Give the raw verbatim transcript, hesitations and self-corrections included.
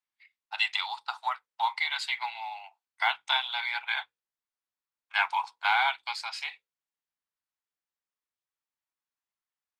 ¿A ti te gusta jugar póker así como cartas en la vida real? De apostar, cosas así.